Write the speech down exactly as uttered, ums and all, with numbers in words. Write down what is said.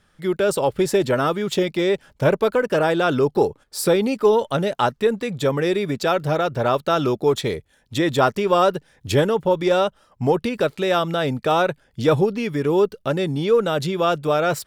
પ્રોસિક્યુટર્સ ઓફિસે જણાવ્યુંં છે કે, ધરપકડ કરાયેલા લોકો સૈનિકો અને આત્યંતિક જમણેરી વિચારધારા ધરાવતા લોકો છે, જે જાતિવાદ, ઝેનોફોબિયા, મોટી કત્લેઆમના ઇનકાર, યહૂદી વિરોધ અને નિયો નાઝીવાદ દ્વારા